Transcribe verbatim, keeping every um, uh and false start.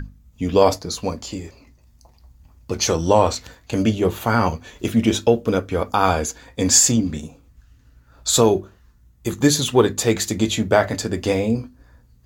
you lost this one kid. But your loss can be your found if you just open up your eyes and see me. So if this is what it takes to get you back into the game,